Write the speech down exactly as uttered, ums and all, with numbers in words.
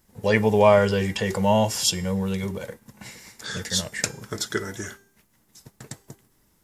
label the wires as you take them off so you know where they go back, if you're not sure. That's a good idea.